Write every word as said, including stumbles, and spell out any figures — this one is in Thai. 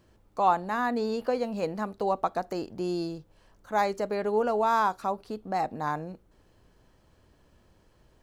ก่อนหน้านี้ก็ยังเห็นทำตัวปกติดีใครจะไปรู้ละว่าเขาคิดแบบนั้น